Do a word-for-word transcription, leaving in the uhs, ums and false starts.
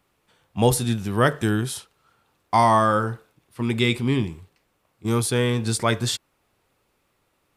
most of the directors are from the gay community. You know what I'm saying? Just like this.